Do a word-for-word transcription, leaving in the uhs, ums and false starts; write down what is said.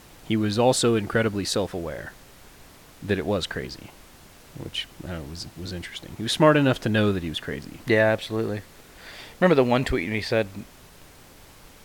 he was also incredibly self-aware that it was crazy, which I don't know, was was interesting. He was smart enough to know that he was crazy. Yeah, absolutely. Remember the one tweet he said,